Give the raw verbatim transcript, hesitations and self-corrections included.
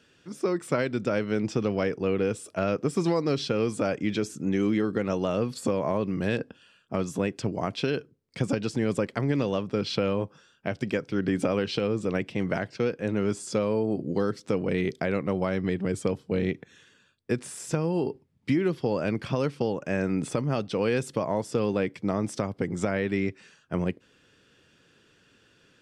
I'm so excited to dive into The White Lotus. Uh, this is one of those shows that you just knew you were going to love. So I'll admit I was late to watch it because I just knew I was like, I'm going to love this show. I have to get through these other shows. And I came back to it and it was so worth the wait. I don't know why I made myself wait. It's so beautiful and colorful and somehow joyous, but also like nonstop anxiety. I'm like,